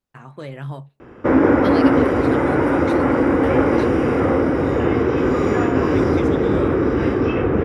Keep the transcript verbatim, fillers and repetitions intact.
大会，然后当了一个非常丰盛的。听说这个